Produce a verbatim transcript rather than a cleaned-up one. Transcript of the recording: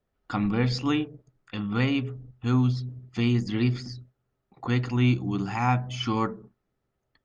Conversely, a wave whose phase drifts quickly will have short